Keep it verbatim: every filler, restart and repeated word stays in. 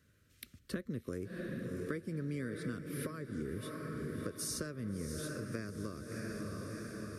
Technically, breaking a mirror is not five years, but seven years of bad luck.